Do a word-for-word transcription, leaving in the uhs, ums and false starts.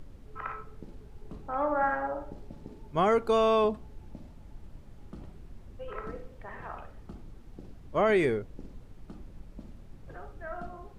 Hello. Marco. Wait, where's the house? Where are you?